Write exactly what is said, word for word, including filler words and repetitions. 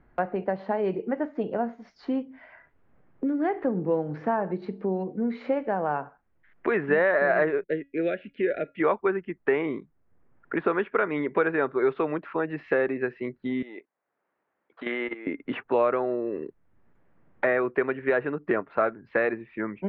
Ela tenta achar ele. Mas assim, eu assisti. Não é tão bom, sabe? Tipo, não chega lá. Pois Não é, sei. a- a- eu acho que a pior coisa que tem, principalmente pra mim, por exemplo, eu sou muito fã de séries assim que que exploram é, o tema de viagem no tempo, sabe? Séries e filmes.